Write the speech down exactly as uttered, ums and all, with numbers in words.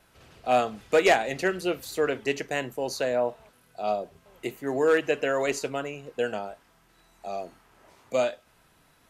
Um, but yeah, in terms of sort of DigiPen Full Sail, uh, if you're worried that they're a waste of money, they're not. Um, but